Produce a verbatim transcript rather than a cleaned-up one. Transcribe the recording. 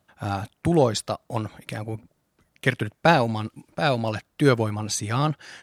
ää, tuloista on ikään kuin kertynyt pääoman, pääomalle työvoiman sijaan.